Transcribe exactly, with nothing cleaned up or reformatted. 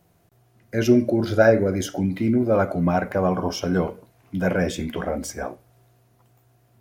És un curs d'aigua discontinu de la comarca del Rosselló, de règim torrencial.